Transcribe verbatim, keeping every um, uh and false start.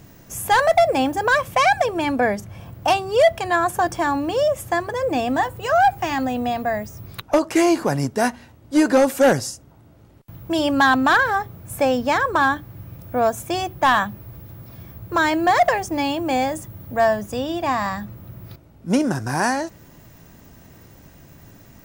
some of the names of my family members. And you can also tell me some of the name of your family members. Okay, Juanita, you go first. Mi mamá se llama Rosita. My mother's name is Rosita. Mi mamá